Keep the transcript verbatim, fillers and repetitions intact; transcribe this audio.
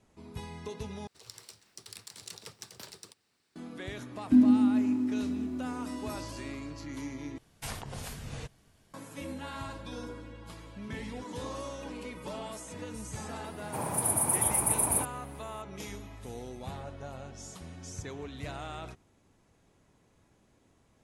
Todo mundo ver papai cantar com a gente. Afinado, meio rouco e voz cansada, ele cantava mil toadas, seu olhar